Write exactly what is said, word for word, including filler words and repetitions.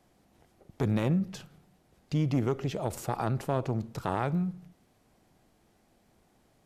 benennt, die, die wirklich auch Verantwortung tragen,